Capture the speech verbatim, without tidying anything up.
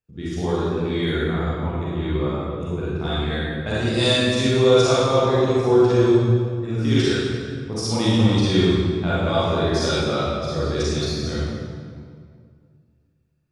before the new year. Uh, I wanna give you uh, a little bit of time here at the end to uh, talk about what you're looking forward to in the future. What's twenty twenty-two have to offer that you're excited about as far as A C M is concerned?